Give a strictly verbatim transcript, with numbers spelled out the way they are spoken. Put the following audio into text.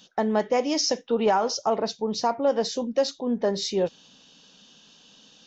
en matèries sectorials el responsable d'assumptes contenciosos.